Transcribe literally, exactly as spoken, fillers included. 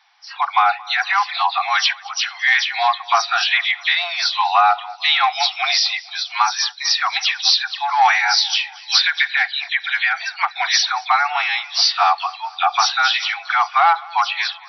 Informar que até o final da noite pode chover de modo passageiro e bem isolado em alguns municípios, mas especialmente do setor oeste. O C P T E C prevê a mesma condição para amanhã e no sábado. A passagem de um cavalo pode resultar